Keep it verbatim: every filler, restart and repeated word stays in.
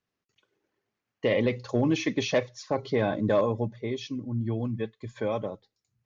Der elektronische Geschäftsverkehr in der Europäischen Union wird gefördert.